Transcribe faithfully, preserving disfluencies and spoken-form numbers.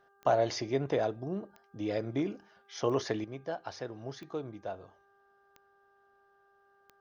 Para el siguiente álbum, The Anvil solo se limita a ser un músico invitado.